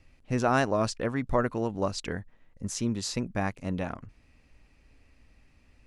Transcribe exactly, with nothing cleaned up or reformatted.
His eye lost every particle of luster and seemed to sink back and down.